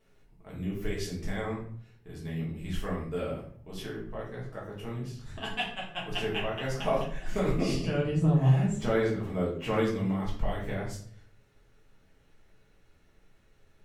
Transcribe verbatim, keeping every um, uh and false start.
a new face in town. His name, he's from the, what's your podcast? Cacachones? What's your podcast called? Chori's No Mas. Chori's, from the Chori's No Mas podcast.